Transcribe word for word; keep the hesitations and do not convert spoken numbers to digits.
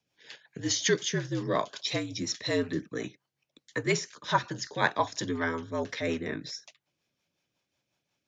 and the structure of the rock changes permanently, and this happens quite often around volcanoes.